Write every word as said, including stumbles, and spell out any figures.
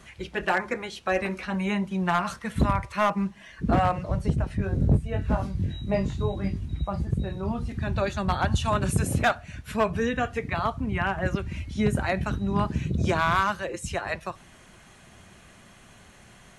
Ich bedanke mich bei den Kanälen, die nachgefragt haben ähm, und sich dafür interessiert haben. Mensch, Dori, was ist denn los? Ihr könnt euch nochmal anschauen, das ist der verwilderte Garten. Ja, also hier ist einfach nur Jahre, ist hier einfach